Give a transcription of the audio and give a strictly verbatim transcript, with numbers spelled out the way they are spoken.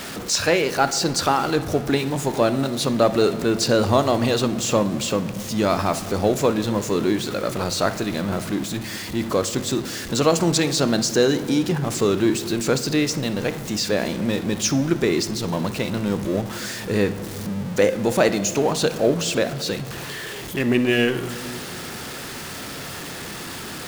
Tre ret centrale problemer for Grønland, som der er blevet, blevet taget hånd om her, som, som, som de har haft behov for ligesom at få løst, eller i hvert fald har sagt, at de gerne vil have løst i et godt stykke tid. Men så er der også nogle ting, som man stadig ikke har fået løst. Den første, det er sådan en rigtig svær en med, med Thulebasen, som amerikanerne jo bruger. Øh, hvad, hvorfor er det en stor sag og svær sag? Jamen... Øh